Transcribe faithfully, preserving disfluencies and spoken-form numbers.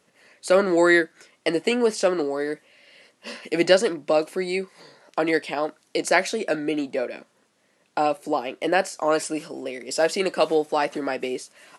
Summon Warrior, and the thing with Summon Warrior, if it doesn't bug for you on your account, it's actually a mini dodo uh, flying, and that's honestly hilarious. I've seen a couple fly through my base.